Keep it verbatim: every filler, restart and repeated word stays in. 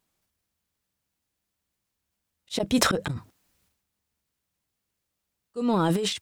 Chapitre un. Comment avais-je